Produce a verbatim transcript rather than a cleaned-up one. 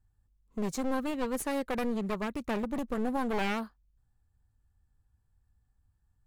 நிஜமாவே விவசாய கடன் இந்த வாட்டி தள்ளுபடி பண்ணுவாங்களா?